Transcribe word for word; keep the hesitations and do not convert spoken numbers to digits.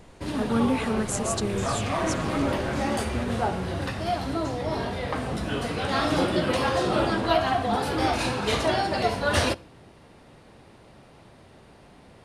I wonder how my sister is responding.